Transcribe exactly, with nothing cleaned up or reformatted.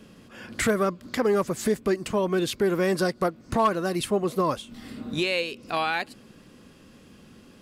Trevor, coming off a fifth beaten twelve metre Spirit of Anzac, but prior to that his form was nice. Yeah, I